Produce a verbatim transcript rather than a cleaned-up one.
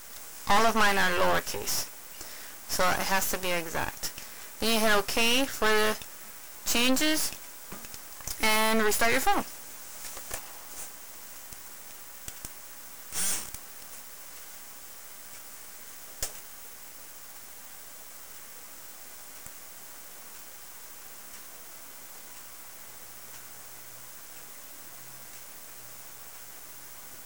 All of mine are lowercase, so it has to be exact. Then you hit OK for the changes and restart your phone.